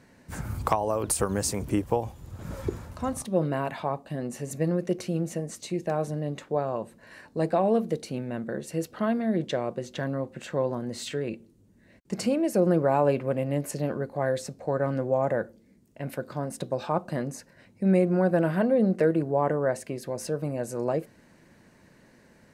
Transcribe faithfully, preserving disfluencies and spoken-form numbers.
call-outs or missing people. Constable Matt Hopkins has been with the team since two thousand twelve. Like all of the team members, his primary job is general patrol on the street. The team is only rallied when an incident requires support on the water. And for Constable Hopkins, who made more than one hundred thirty water rescues while serving as a life